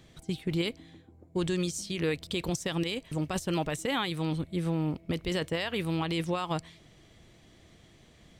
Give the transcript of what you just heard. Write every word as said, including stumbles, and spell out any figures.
particulier au domicile qui est concerné. Ils vont pas seulement passer, hein, ils vont, ils vont mettre pied à terre, ils vont aller voir